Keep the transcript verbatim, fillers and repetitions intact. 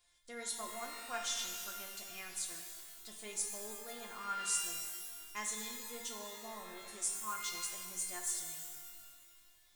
There is but one question for him to answer, to face boldly and honestly, as an individual alone with his conscience and his destiny.